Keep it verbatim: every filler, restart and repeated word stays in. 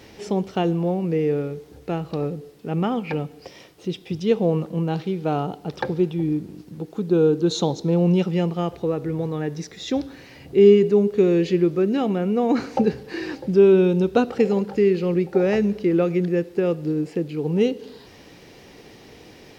centralement, mais euh, par euh, la marge, si je puis dire, on, on arrive à, à trouver du, beaucoup de, de sens. Mais on y reviendra probablement dans la discussion. Et donc, euh, j'ai le bonheur maintenant de, de ne pas présenter Jean-Louis Cohen, qui est l'organisateur de cette journée.